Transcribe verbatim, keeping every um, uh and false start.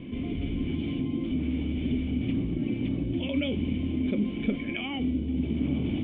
Oh no! Come, come, no!